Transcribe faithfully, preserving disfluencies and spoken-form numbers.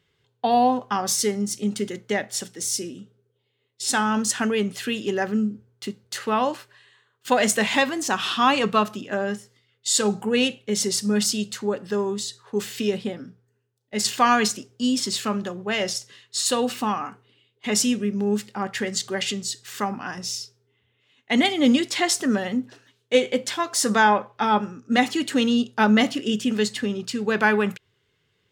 all our sins into the depths of the sea. Psalms one oh three, eleven to twelve. For as the heavens are high above the earth, so great is his mercy toward those who fear him. As far as the east is from the west, so far has he removed our transgressions from us. And then in the New Testament, it, it talks about um, Matthew twenty, uh, Matthew eighteen, verse twenty-two, whereby when